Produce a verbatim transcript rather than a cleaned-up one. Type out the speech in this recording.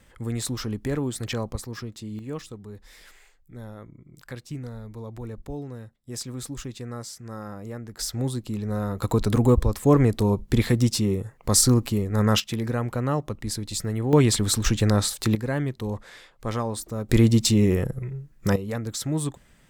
вы не слушали первую, сначала послушайте ее, чтобы э, картина была более полная. Если вы слушаете нас на Яндекс.Музыке или на какой-то другой платформе, то переходите по ссылке на наш Телеграм-канал, подписывайтесь на него. Если вы слушаете нас в Телеграме, то, пожалуйста, перейдите на Яндекс.Музыку.